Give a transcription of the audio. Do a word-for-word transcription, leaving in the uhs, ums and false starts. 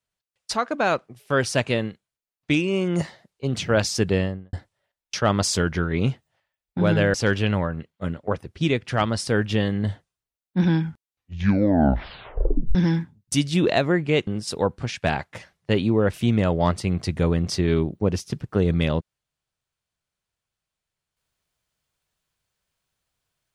talk about for a second being interested in trauma surgery, whether mm-hmm. a surgeon or an, an orthopedic trauma surgeon. Mm-hmm. Yeah. Mm-hmm. Did you ever get or pushback that you were a female wanting to go into what is typically a male?